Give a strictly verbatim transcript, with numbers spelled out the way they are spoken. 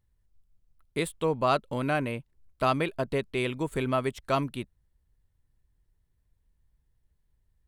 ਇਸ ਤੋਂ ਬਾਅਦ ਉਹਨਾਂ ਨੇ ਤਾਮਿਲ ਅਤੇ ਤੇਲਗੂ ਫ਼ਿਲਮਾਂ ਵਿੱਚ ਕੰਮ ਕੀ